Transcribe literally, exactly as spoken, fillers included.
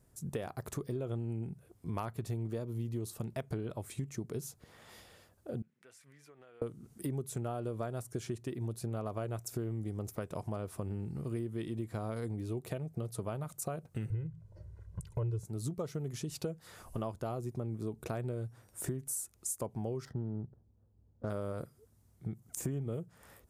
der aktuelleren Marketing-Werbevideos von Apple auf YouTube ist. Das ist wie so eine emotionale Weihnachtsgeschichte, emotionaler Weihnachtsfilm, wie man es vielleicht auch mal von Rewe, Edeka irgendwie so kennt, ne, zur Weihnachtszeit. Mhm. Und es ist eine super schöne Geschichte. Und auch da sieht man so kleine Filz-Stop-Motion äh, Filme,